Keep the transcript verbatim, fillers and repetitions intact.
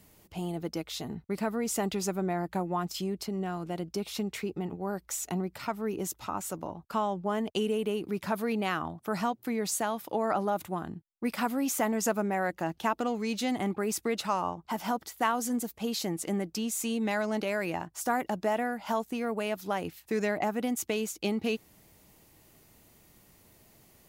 pain of addiction. Recovery Centers of America wants you to know that addiction treatment works and recovery is possible. Call one eight eight eight recovery now for help for yourself or a loved one. Recovery Centers of America, Capital Region and Bracebridge Hall have helped thousands of patients in the D C, Maryland area start a better, healthier way of life through their evidence-based inpatient